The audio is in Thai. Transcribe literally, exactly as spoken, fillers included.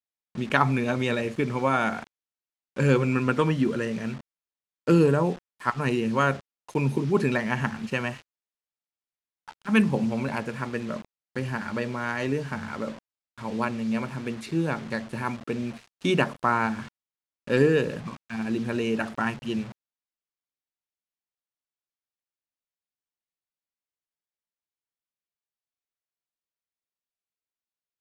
มีกล้ามเนื้อมีอะไรขึ้น เพราะว่า เออ มัน มัน มันต้องมีอยู่ อะไรอย่างงั้น เออ แล้วถามหน่อยดิว่า คุณ คุณพูดถึงแหล่งอาหารใช่ไหม? ถ้าเป็นผม ผมอาจจะทำเป็นแบบไปหาใบไม้ หรือหาแบบเถาวัลย์ อย่างเงี้ย มาทำเป็นเชือก อยากจะทำเป็นที่ดักปลา เออ อ่า ริมทะเลดักปลากิน